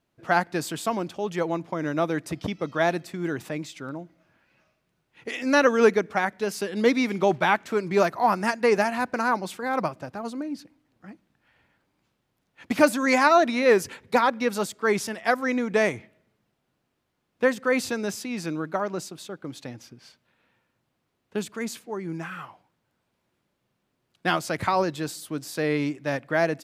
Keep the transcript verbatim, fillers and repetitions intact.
practice, or someone told you at one point or another to keep a gratitude or thanks journal? Isn't that a really good practice? And maybe even go back to it and be like, oh, on that day that happened, I almost forgot about that. That was amazing, right? Because the reality is, God gives us grace in every new day. There's grace in this season, regardless of circumstances. There's grace for you now. Now, psychologists would say that gratitude